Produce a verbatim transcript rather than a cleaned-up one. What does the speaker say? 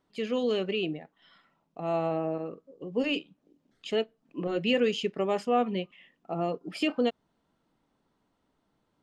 тяжелое время. Вы, человек верующий, православный, у всех у нас